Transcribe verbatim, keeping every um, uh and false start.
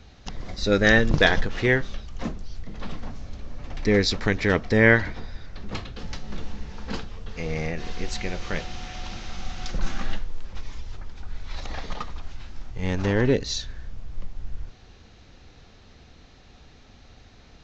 So then back up here, there's a printer up there, and it's gonna print. And there it is.